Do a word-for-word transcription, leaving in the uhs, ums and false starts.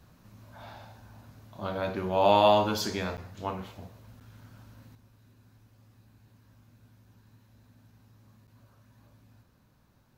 Oh, I gotta do all this again. Wonderful.